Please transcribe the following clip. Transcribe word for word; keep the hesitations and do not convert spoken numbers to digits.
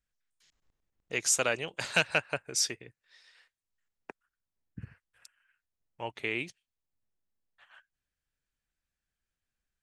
Extraño. Sí, ok.